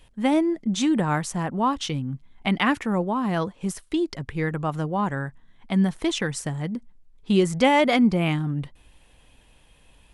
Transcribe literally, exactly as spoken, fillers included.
Then Judar sat watching, and after a while his feet appeared above the water, and the fisher said, "He is dead and damned."